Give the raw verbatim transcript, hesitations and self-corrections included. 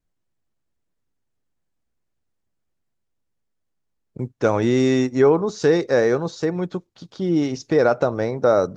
Então, e, e eu não sei, é, eu não sei muito o que, que esperar também da,